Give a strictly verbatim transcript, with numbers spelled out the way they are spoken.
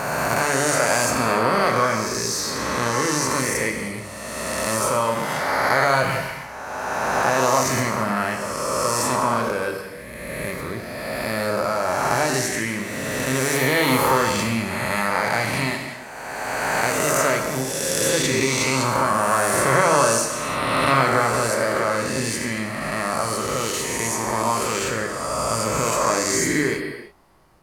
going with this. It's aching. And so I got, I had a lot to drink one night. I was sleeping on my bed, thankfully. And uh, I had this dream. And it was a very euphoric dream. And I, I can't, I, it's like such a big change in point in my life. So here I was in my grandpa's backyard in this dream. And I was a coach, basically, long story short. I was a coach by year.